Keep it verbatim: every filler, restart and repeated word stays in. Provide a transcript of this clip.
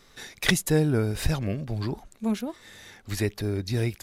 Christelle Fermont, bonjour. Bonjour. Vous êtes directrice